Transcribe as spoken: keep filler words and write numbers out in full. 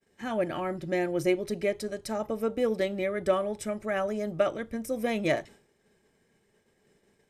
how an armed man was able to get to the top of a building near a Donald Trump rally in Butler, Pennsylvania.